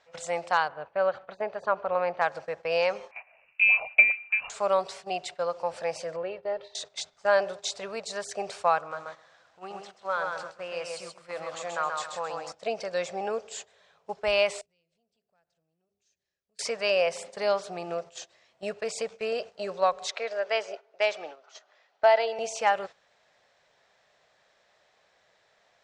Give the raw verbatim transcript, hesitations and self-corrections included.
apresentada pela representação parlamentar do P P M, foram definidos pela Conferência de Líderes, estando distribuídos da seguinte forma: o interpelante, o P S e o Governo Regional dispõem de trinta e dois minutos, o P S o C D S treze minutos e o P C P e o Bloco de Esquerda dez, dez minutos. Para iniciar o